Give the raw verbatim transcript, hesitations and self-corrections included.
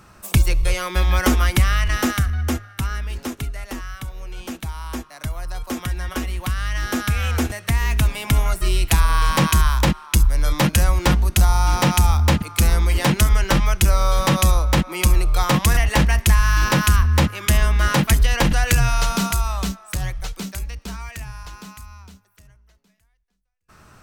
Dice que yo me muero mañana. Pa' mí tú fuiste la única. Te recuerdo fumando marihuana. Y no te traigo mi música. Me enamoré de una puta. Y créeme, ya no me enamoró. Mi único amor es la plata. Y me amo más fachero solo. Ser el capitán de tabla.